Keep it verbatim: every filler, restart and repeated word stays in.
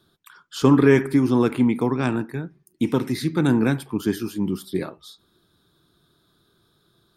Són reactius en la química orgànica i participen en grans processos industrials.